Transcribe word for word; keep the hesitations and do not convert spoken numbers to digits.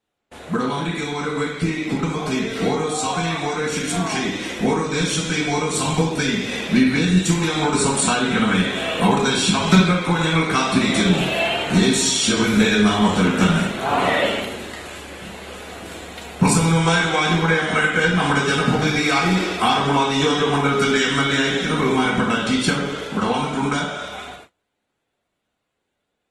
ഇവിടെ വന്നിരിക്കുന്ന ഓരോ വ്യക്തിയെയും കുടുംബത്തെയും ഓരോ സഭയും ഓരോ ശുശ്രൂഷയും ഓരോ ദേശത്തെയും ഓരോ സംഭവത്തെയും വിവേചിച്ചുകൊണ്ട് ഞങ്ങളോട് സംസാരിക്കണമേ. അവിടുത്തെ ശബ്ദം കേൾക്കുവാൻ ഞങ്ങൾ കാത്തിരിക്കുന്നു, യേശുവിന്റെ നാമത്തിൽ തന്നെ. പ്രസംഗമായ വായുവിടെ പറയട്ടെ. നമ്മുടെ ജനപ്രതിനിധിയായി ആറന്മുള നിയോജക മണ്ഡലത്തിന്റെ എം എൽ എ ആയിരിക്കുന്ന ബഹുമാനപ്പെട്ട ടീച്ചർ ഇവിടെ വന്നിട്ടുണ്ട്.